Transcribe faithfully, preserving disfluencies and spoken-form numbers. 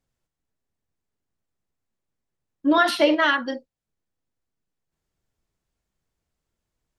Não achei nada.